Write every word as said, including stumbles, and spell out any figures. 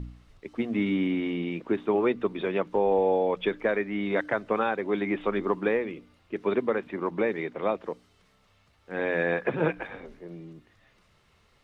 e quindi in questo momento bisogna un po' cercare di accantonare quelli che sono i problemi, che potrebbero essere i problemi, che tra l'altro eh,